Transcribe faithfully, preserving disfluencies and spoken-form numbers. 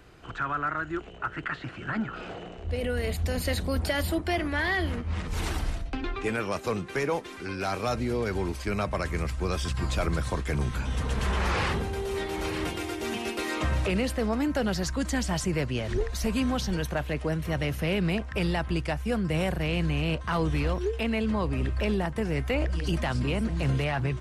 Escuchaba la radio hace casi cien años. Pero esto se escucha súper mal. Tienes razón, pero la radio evoluciona para que nos puedas escuchar mejor que nunca. En este momento nos escuchas así de bien. Seguimos en nuestra frecuencia de F M, en la aplicación de R N E Audio, en el móvil, en la T D T y también en D A B.